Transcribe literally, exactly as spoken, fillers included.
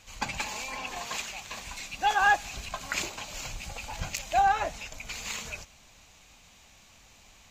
下来，下来。